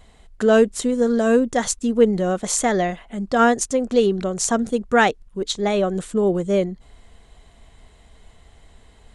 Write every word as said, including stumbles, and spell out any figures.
glowed through the low, dusty window of a cellar and danced and gleamed on something bright which lay on the floor within.